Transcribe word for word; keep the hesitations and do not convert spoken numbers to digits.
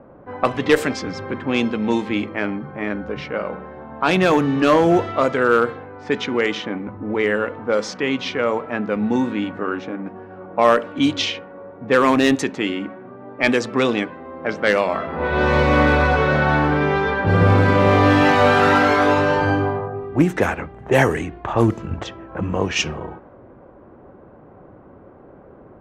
of the differences between the movie and, and the show. I know no other situation where the stage show and the movie version are each their own entity and as brilliant as they are. We've got a very potent emotional